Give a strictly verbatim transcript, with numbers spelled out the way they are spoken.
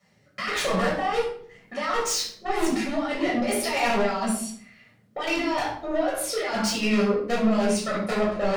Actual birthday? That was one missed I Ross. Juanita, what stood out to you the most from the report